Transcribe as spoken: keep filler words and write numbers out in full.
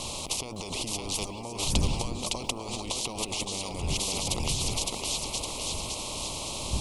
said that he was the most unutterably selfish man in his family.